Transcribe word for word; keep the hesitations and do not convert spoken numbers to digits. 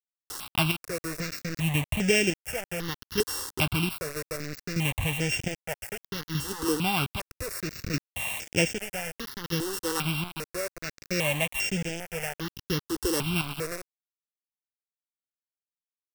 Avec l'intervention des poubelles et tirs remarqués, la police avait annoncé une présence renforcée qui a visiblement porté ses fruits. La solidarité s'organise dans la région de Bèvres après l'accident de la route qui a coûté la vie à un jeune homme